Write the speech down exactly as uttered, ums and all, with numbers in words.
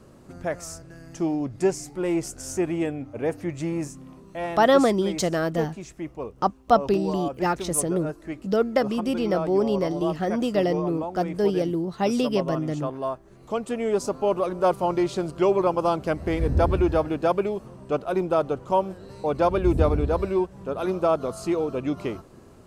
ಪರಮ ನೀಚನಾದ ಅಪ್ಪಪಿಳ್ಳಿ ರಾಕ್ಷಸನು ದೊಡ್ಡ ಬಿದಿರಿನ ಬೋನಿನಲ್ಲಿ ಹಂದಿಗಳನ್ನು ಕದ್ದೊಯ್ಯಲು ಹಳ್ಳಿಗೆ ಬಂದನು. Continue your support of Al-Imdad Foundation's Global Ramadan campaign at w w w dot al imdad dot com or w w w dot al imdad dot co dot u k.